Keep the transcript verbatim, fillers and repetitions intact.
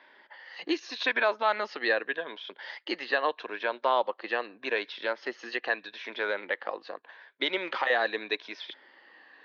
İsviçre biraz daha nasıl bir yer biliyor musun? Gideceksin, oturacaksın, dağa bakacaksın, bira içeceksin, sessizce kendi düşüncelerinde kalacaksın. Benim hayalimdeki İsviçre.